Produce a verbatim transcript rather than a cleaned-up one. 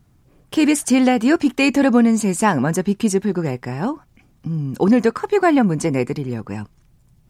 케이비에스 제일 라디오 빅데이터로 보는 세상, 먼저 빅퀴즈 풀고 갈까요? 음, 오늘도 커피 관련 문제 내드리려고요.